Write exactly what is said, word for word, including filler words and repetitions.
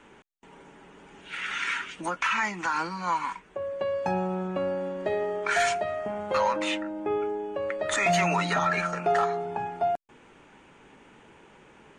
我太难了。老铁，最近我压力很大。